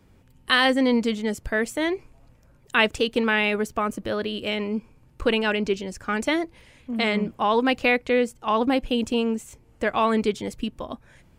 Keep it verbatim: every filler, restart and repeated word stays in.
As an Indigenous person, I've taken my responsibility in putting out Indigenous content, mm-hmm. and all of my characters, all of my paintings, they're all Indigenous people.